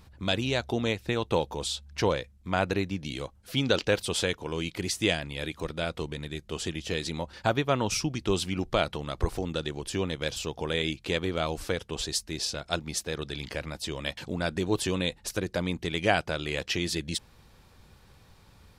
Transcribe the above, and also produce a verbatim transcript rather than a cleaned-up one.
Maria come Theotokos, cioè Madre di Dio. Fin dal terzo secolo i cristiani, ha ricordato Benedetto sedicesimo, avevano subito sviluppato una profonda devozione verso colei che aveva offerto se stessa al mistero dell'incarnazione, una devozione strettamente legata alle accese dis-